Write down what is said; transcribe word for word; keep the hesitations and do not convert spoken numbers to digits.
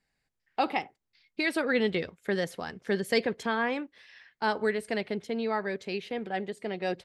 Okay, here's what we're going to do for this one. For the sake of time, uh, we're just going to continue our rotation, but I'm just going to go